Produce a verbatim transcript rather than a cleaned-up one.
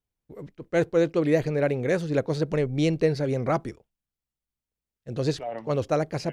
tú puedes perder tu habilidad de generar ingresos y la cosa se pone bien tensa bien rápido. Entonces, claro. cuando está la casa